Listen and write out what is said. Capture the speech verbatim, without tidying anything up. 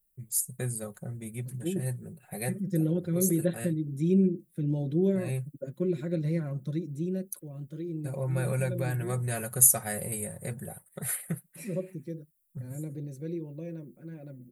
مستفزة، وكان بيجيب أيوة. مشاهد من حاجات فكرة إن هو كمان وسط بيدخل الحياة. الدين في الموضوع، أيوة. يبقى كل حاجة اللي هي عن طريق دينك وعن طريق لا، إن وما في يقولك عالم بقى إنه موجود. مبني على قصة حقيقية، ابلع. بالظبط كده. يعني أنا بالنسبة لي والله، أنا أنا أنا